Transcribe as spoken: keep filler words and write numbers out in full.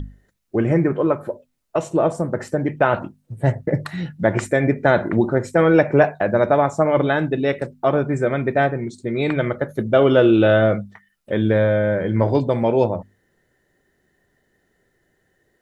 والهند بتقول لك ف- اصل اصلا باكستان دي بتاعتي. باكستان دي بتاعتي، وباكستان يقول لك لا ده انا تبع سمرلاند اللي هي كانت ارض زمان بتاعت المسلمين لما كانت في الدوله ال- ال- المغول دمروها.